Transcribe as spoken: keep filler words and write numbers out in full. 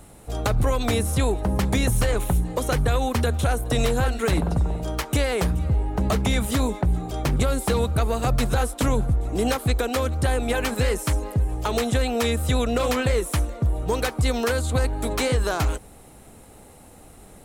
I promise you, be safe. Osadauta trust in a hundred. Care, I'll give you. Yonse will cover happy, that's true. Ninafika no time, ya reverse. I'm enjoying with you, no less. Monga team, let's work together.